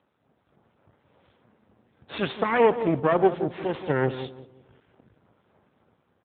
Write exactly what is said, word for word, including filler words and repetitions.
Society, brothers and sisters,